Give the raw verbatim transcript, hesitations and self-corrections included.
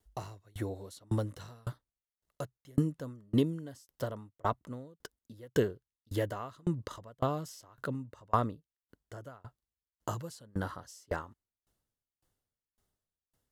आवयोः सम्बन्धः अत्यन्तं निम्नस्तरं प्राप्नोत् यत् यदाहं भवता साकं भवामि तदा अवसन्नः स्याम्।